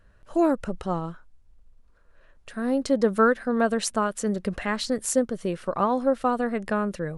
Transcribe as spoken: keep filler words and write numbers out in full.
Poor Papa. Trying to divert her mother's thoughts into compassionate sympathy for all her father had gone through,